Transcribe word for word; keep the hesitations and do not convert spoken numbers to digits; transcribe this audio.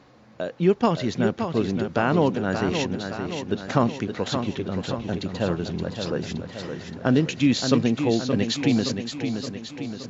Uh, your party is now uh, proposing to ban organisations that can't be prosecuted under anti-terrorism legislation and introduce something called an extremist